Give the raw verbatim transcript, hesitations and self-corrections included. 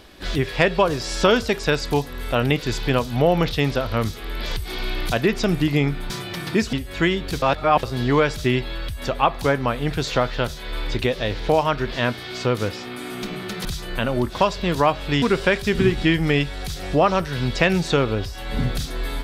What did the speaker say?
If Headbot is so successful that I need to spin up more machines at home. I did some digging. This would be three to five thousand U S D to upgrade my infrastructure to get a four hundred amp service. And it would cost me roughly, it would effectively give me one hundred ten servers.